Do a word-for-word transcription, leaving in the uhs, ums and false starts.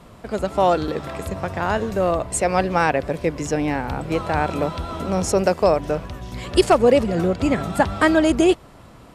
Una cosa folle, perché se fa caldo siamo al mare, perché bisogna vietarlo. Non sono d'accordo. I favorevoli all'ordinanza hanno le idee